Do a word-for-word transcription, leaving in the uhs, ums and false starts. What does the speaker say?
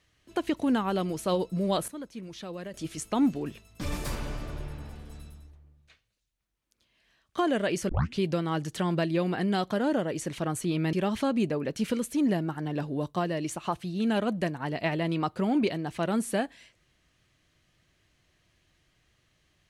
يتفقون على مواصلة المشاورات في اسطنبول. قال الرئيس الأمريكي دونالد ترامب اليوم أن قرار الرئيس الفرنسي الاعتراف بدولة فلسطين لا معنى له، وقال لصحفيين ردا على إعلان ماكرون بأن فرنسا